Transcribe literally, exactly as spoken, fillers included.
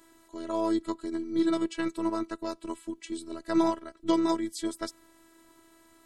eroico che nel millenovecentonovantaquattro fu ucciso dalla camorra. Don Maurizio sta